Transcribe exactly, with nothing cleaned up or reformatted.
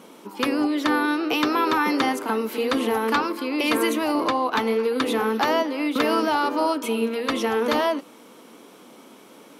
Confusion in my mind, there's confusion. Confusion. Is this real or an illusion? Illusion. Real love or delusion? Del